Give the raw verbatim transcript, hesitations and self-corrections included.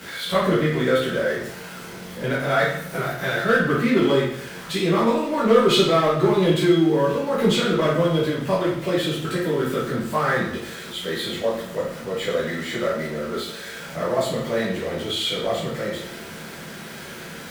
I was talking to people yesterday, and I, and I, and I heard repeatedly, gee, you know, I'm a little more nervous about going into, or a little more concerned about going into public places, particularly if they're confined spaces. What, what, what should I do? Should I be nervous? Uh, Ross McLean joins us. Uh, Ross McLean's